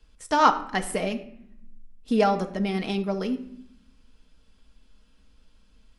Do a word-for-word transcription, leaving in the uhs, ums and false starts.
"Stop, I say!" he yelled at the man angrily.